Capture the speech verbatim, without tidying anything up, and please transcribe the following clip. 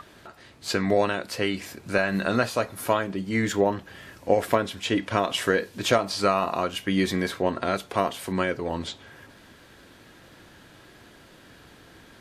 some worn out teeth, then unless I can find a used one or find some cheap parts for it, the chances are I'll just be using this one as parts for my other ones.